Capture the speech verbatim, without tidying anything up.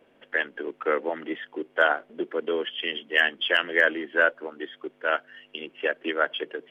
pentru că vom discuta după douăzeci și cinci de ani ce am realizat, vom discuta inițiativa cetățenilor.